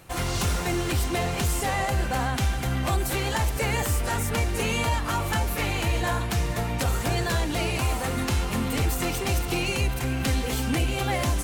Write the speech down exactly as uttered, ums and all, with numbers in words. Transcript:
Bin nicht mehr ich selber und vielleicht ist das mit dir auch ein Fehler. Doch in ein Leben, in dem es dich nicht gibt, will ich nie mehr